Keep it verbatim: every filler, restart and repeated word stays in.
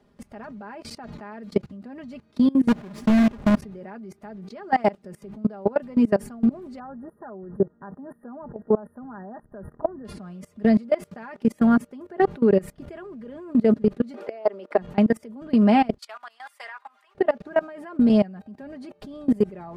estará baixa à tarde em torno de quinze por cento, considerado estado de alerta, segundo a Organização Mundial de Saúde. Atenção à população a estas condições. Grande destaque são as temperaturas, que terão grande amplitude térmica. Ainda segundo o I M E T, amanhã será com temperatura mais amena, em torno de quinze graus.